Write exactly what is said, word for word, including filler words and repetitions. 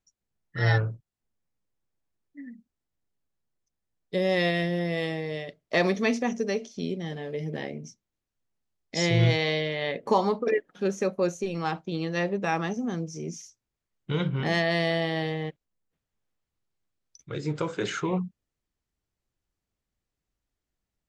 É, É, é muito mais perto daqui, né, na verdade. sim. É, como, por exemplo, se eu fosse em Lapinho, deve dar mais ou menos isso. Uhum. É, Mas então fechou.